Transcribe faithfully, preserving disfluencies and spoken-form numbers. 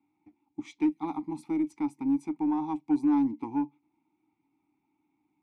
Už teď ale atmosférická stanice pomáhá v poznání toho,